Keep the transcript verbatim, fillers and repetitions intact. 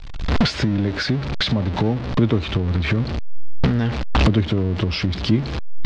στη λέξη, σημαντικό, δεν το έχει το τέτοιο. Ναι. Δεν το έχει το, το Swift key.